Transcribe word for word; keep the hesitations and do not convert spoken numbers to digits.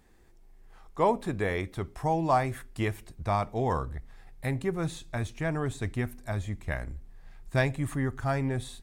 Go today to pro life gift dot org and give us as generous a gift as you can. Thank you for your kindness